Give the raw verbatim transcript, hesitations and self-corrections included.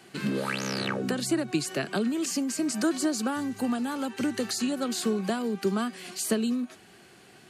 Tercera pista. El mil cinc-cents dotze es va encomanar la protecció del soldà otomà Selim